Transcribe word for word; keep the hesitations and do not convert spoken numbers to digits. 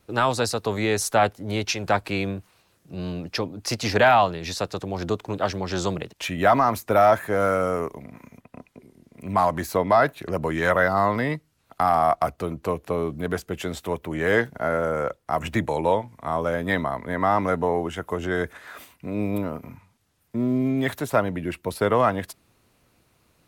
naozaj sa to vie stať niečím takým, čo cítiš reálne, že sa to môže dotknúť, až môže zomrieť. Či ja mám strach, e, mal by som mať, lebo je reálny a, a to, to, to nebezpečenstvo tu je e, a vždy bolo, ale nemám. Nemám, lebo už akože mm, nechce sa mi byť už posero a nechce